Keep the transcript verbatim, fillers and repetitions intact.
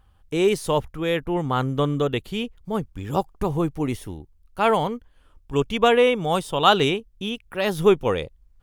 এই ছফ্টৱেৰটোৰ মানদণ্ড দেখি মই বিৰক্ত হৈ পৰিছোঁ কাৰণ প্ৰতিবাৰেই মই চলালেই ই ক্ৰেশ্ব হৈ পৰে।